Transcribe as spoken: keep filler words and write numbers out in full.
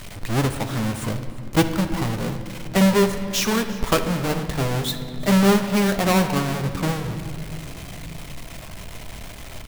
a beautiful handful, thickly powdered, and with short cotton-red toes, and no hair at all growing between them.